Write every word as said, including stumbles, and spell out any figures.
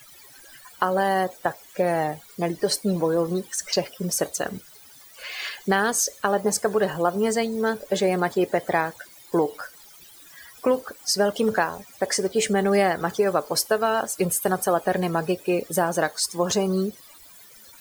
ale také nelítostný bojovník s křehkým srdcem. Nás ale dneska bude hlavně zajímat, že je Matěj Petrák kluk. Kluk s velkým K, tak se totiž jmenuje Matějova postava z inscenace Laterny Magiky Zázrak stvoření,